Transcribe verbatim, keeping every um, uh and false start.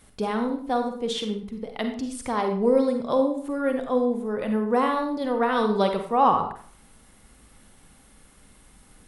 Down fell the fisherman through the empty sky, whirling over and over and around and around like a frog.